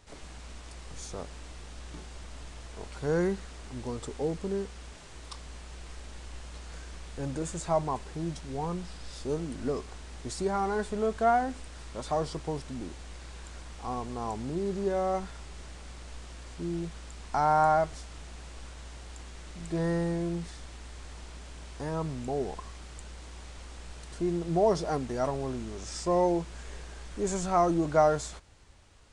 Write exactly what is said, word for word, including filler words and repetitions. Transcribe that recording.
So, okay, I'm going to open it. And this is how my page one should look. You see how nice it look, guys? That's how it's supposed to be. Um, now media, see, apps, games, and more. See, more is empty. I don't really use it. So this is how you guys